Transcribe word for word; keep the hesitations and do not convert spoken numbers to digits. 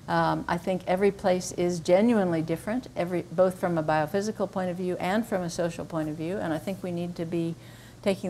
Um, I think every place is genuinely different, every, both from a biophysical point of view and from a social point of view, and I think we need to be taking